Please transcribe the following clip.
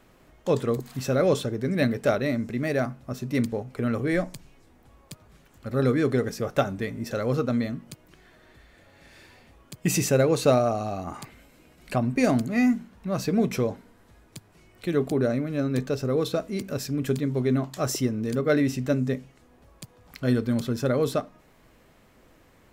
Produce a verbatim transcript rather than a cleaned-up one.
Otro. Y Zaragoza, que tendrían que estar, ¿eh? En primera. Hace tiempo que no los veo. El Real Oviedo creo que hace bastante. Y Zaragoza también. Y si Zaragoza campeón, ¿eh? No hace mucho. Qué locura. Y bueno, ¿dónde está Zaragoza? Y hace mucho tiempo que no asciende. Local y visitante. Ahí lo tenemos al Zaragoza.